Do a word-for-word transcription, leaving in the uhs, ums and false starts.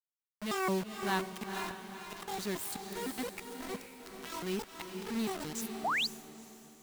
No lap